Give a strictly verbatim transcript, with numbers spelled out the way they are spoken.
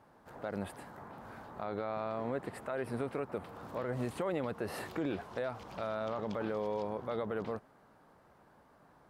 Pärnust. Aga ma ütleks, et harisin suht ruttu. Organisatsiooni mõttes küll, jah, väga palju, väga palju